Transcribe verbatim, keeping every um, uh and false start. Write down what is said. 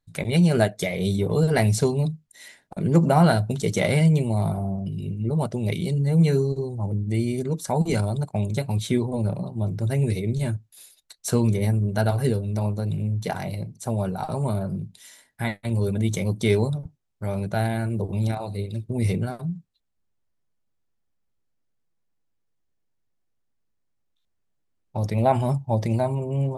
cảm giác như là chạy giữa làn sương á. Lúc đó là cũng trễ trễ nhưng mà lúc mà tôi nghĩ nếu như mà mình đi lúc sáu giờ nó còn chắc còn chill hơn nữa, mình tôi thấy nguy hiểm nha. Sương vậy người ta đâu thấy đường đâu, người ta chạy xong rồi lỡ mà hai người mà đi chạy ngược chiều á, rồi người ta đụng nhau thì nó cũng nguy hiểm lắm. Hồ Tuyền Lâm hả? Hồ Tuyền Lâm